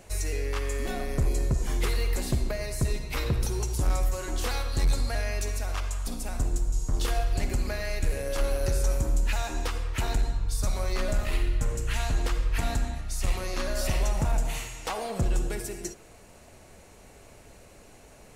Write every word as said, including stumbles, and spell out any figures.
Hit it cause she basic. Too tall for the trap, nigga made it. Too tall. Trap nigga made it. It's a hot, hot summer, yeah. Hot, hot summer, yeah. Summer hot. I won't hit a basic bitch.